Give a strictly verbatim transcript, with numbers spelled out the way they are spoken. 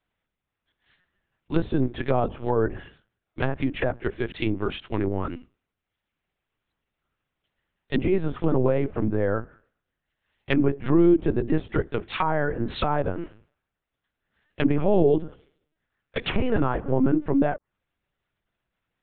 Listen to God's word. Matthew chapter fifteen, verse twenty-one. And Jesus went away from there and withdrew to the district of Tyre and Sidon. And behold, a Canaanite woman from that